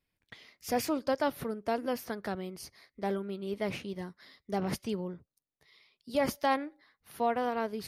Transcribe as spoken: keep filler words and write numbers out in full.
S'ha soltat el frontal dels tancaments d'alumini d'eixida de vestíbul i estan fora de la disposició.